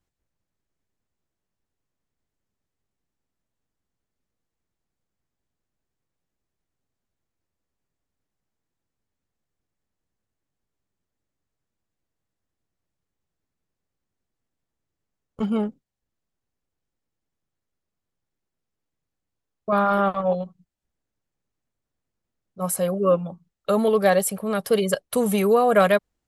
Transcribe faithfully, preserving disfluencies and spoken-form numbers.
Uhum. Uau. Nossa, eu amo. Amo lugar assim com natureza. Tu viu a aurora